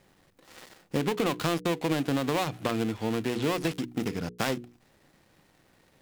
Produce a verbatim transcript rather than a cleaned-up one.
え僕の感想コメントなどは番組ホームページをぜひ見てください。